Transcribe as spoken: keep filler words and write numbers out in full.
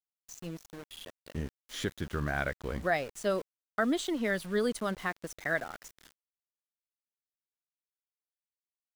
seems to have shifted. It shifted dramatically. Right. So our mission here is really to unpack this paradox.